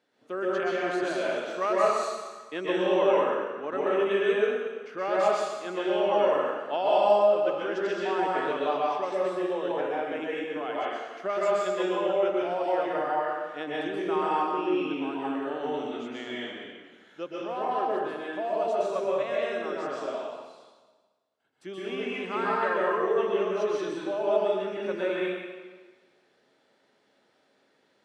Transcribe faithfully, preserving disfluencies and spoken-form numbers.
Third chapter says, trust in the Lord. What are we to do? Trust in the Lord. All of the Christian life is about trusting the Lord, having faith in Christ. Trust in the Lord with all your heart, and do not lean on your own understanding. The Proverbs then call us to abandon ourselves, to leave behind our worldly notions and fall into the